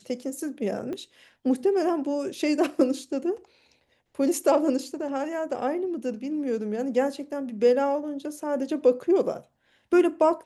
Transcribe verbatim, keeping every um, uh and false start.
Tekinsiz bir yermiş. Muhtemelen bu şey davranışları, polis davranışları her yerde aynı mıdır bilmiyorum. Yani gerçekten bir bela olunca sadece bakıyorlar. Böyle bak